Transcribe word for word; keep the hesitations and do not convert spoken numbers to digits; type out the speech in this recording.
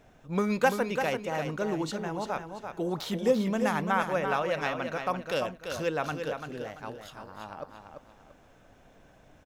มึงก็สนิทกับใจมึงก็รู้ใช่ไหมว่าแบบกูคิดเรื่องนี้มานานมากเว้ยแล้วยังไงมันก็ต้องเกิดขึ้นแล้วมันเกิดขึ้นแล้วครับ